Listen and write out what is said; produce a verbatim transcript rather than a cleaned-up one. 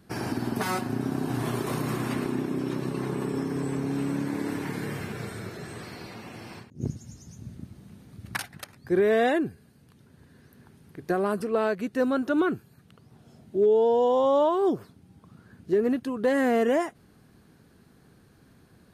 Keren. Kita lanjut lagi teman-teman. Wow, yang ini tuh derek.